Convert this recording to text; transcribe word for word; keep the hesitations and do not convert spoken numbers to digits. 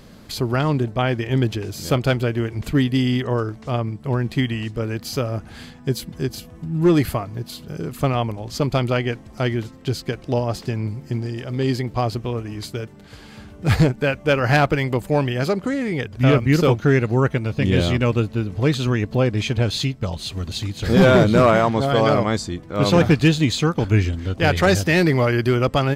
surrounded by the images. Yeah. Sometimes I do it in three D or um, or in two D, but it's uh, it's it's really fun. It's uh, phenomenal. Sometimes I get I get, just get lost in in the amazing possibilities that that that are happening before me as I'm creating it. You um, have beautiful so, creative work, and the thing yeah. is, you know, the, the places where you play, they should have seat belts where the seats are. Yeah, no, I almost no, fell I out of my seat. Um, it's like the Disney Circle Vision. That yeah, try had. standing while you do it up on